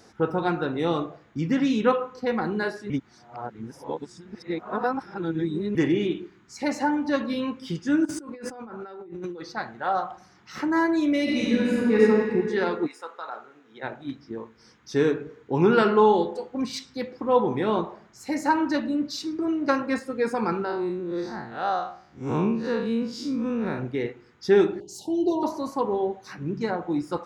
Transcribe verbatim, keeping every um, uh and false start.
그렇다고 한다면 이들이 이렇게 만날 수 있는 하는 이들이 세상적인 기준 속에서 만나고 있는 것이 아니라 하나님의 기준 속에서 교제하고 있었다라는 이야기이지요. 즉 오늘날로 조금 쉽게 풀어보면 세상적인 친분관계 속에서 만나고 있는 것이 아니라 영적인 친분관계, 즉 성도로서 서로 관계하고 있었다.